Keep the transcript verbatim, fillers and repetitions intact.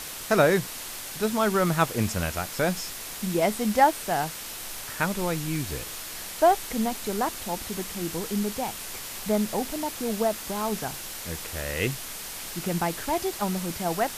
Hello. Does my room have internet access? Yes, it does, sir. How do I use it? First, connect your laptop to the cable in the desk. Then open up your web browser. Okay. You can buy credit on the hotel website.